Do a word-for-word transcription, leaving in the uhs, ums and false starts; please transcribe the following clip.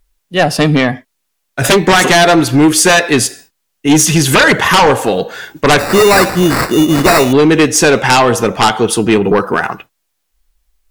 Yeah, same here. I think Black Adam's moveset is he's he's very powerful, but I feel like he he got a limited set of powers that Apocalypse will be able to work around.